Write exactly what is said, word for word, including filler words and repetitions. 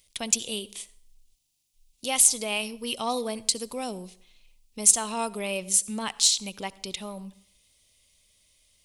twenty-eighth. Yesterday we all went to the Grove, Mister Hargrave's much neglected home.